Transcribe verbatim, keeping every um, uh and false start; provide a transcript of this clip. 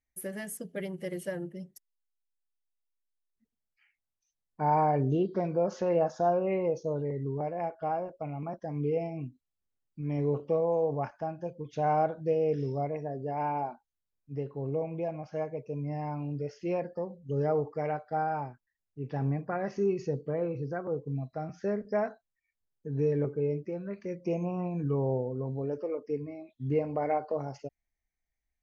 Esa es súper interesante. Ah, listo, entonces ya sabes sobre lugares acá de Panamá y también me gustó bastante escuchar de lugares de allá de Colombia, no sabía que tenían un desierto, lo voy a buscar acá y también para ver si se puede visitar, porque como están cerca, de lo que yo entiendo es que tienen lo- los boletos los tienen bien baratos.